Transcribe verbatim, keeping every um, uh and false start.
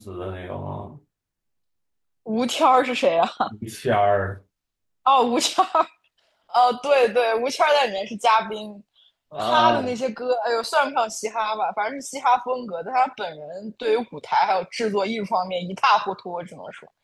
子的那个吗？吴天儿是谁啊？于谦儿哦，吴谦儿，哦，对对，吴谦儿在里面是嘉宾，他的啊，那些歌，哎呦，算不上嘻哈吧，反正是嘻哈风格，但他本人对于舞台还有制作艺术方面一塌糊涂，我只能说。